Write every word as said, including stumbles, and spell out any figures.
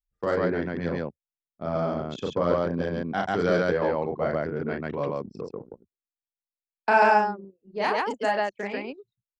Friday night meal. Uh, so, but, and then after that, they all go back to the nightclub and so forth. Um, yeah, is that strange?